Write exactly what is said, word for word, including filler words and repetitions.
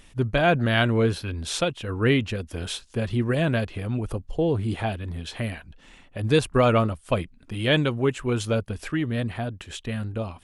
The bad man was in such a rage at this that he ran at him with a pole he had in his hand, and this brought on a fight, the end of which was that the three men had to stand off.